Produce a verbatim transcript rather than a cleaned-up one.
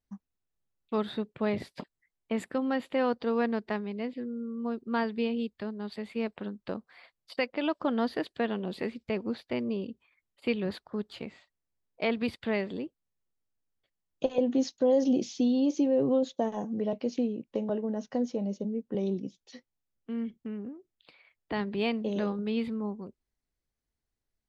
Por supuesto. Es como este otro, bueno, también es muy más viejito, no sé si de pronto, sé que lo conoces, pero no sé si te guste ni si lo escuches. Elvis Presley. Elvis Presley, sí, sí me gusta. Mira que sí, tengo algunas canciones en mi playlist. Ujú. También lo Eh, mismo.